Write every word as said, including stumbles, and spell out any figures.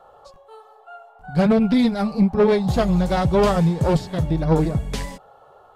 Ganon din ang impluwensyang nagagawa ni Oscar De La Hoya.